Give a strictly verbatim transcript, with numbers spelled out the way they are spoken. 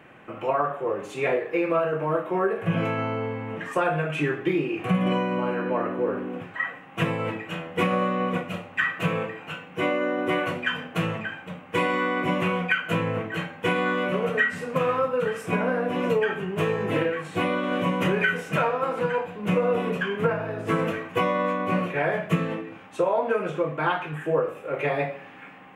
a bar chord. So you got your A minor bar chord, sliding up to your B minor bar chord. Okay? So all I'm doing is going back and forth, okay?